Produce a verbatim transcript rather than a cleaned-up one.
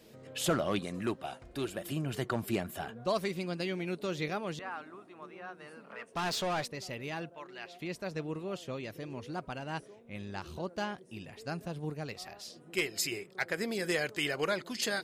Solo hoy en Lupa, tus vecinos de confianza. doce y cincuenta y un minutos, llegamos ya al último día del repaso a este serial por las fiestas de Burgos. Hoy hacemos la parada en la jota y las danzas burgalesas. Que el S I E, Academia de Arte y Laboral Cuxa,